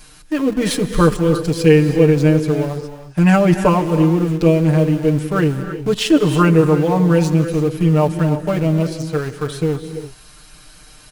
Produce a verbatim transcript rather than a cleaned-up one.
It would be superfluous to say what his answer was, and how he thought what he would have done had he been free, which should have rendered a long residence with a female friend quite unnecessary forsooth.